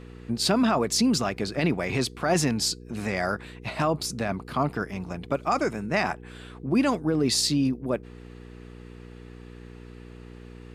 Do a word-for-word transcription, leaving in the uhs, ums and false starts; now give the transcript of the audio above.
Somehow it seems like, as anyway, his presence there helps them conquer England. But other than that, we don't really see what